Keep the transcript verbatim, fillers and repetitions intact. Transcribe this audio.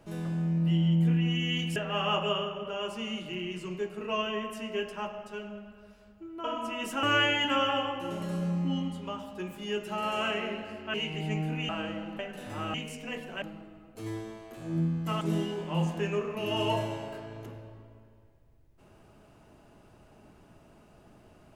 Die Krieger aber, da sie Jesum gekreuziget hatten, nahmen sie's heiter und machten vier Teil, ein jeglichen Krieg, ein Kriegsknecht ein, du auf den Rock.